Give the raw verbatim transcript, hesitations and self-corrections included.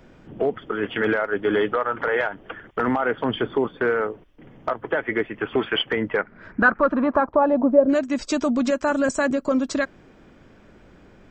optsprezece miliarde de lei doar în trei ani. În urmare, sunt și surse, ar putea fi găsite surse și pe intern. Dar potrivit actualei guvernări, deficitul bugetar lăsat de conducerea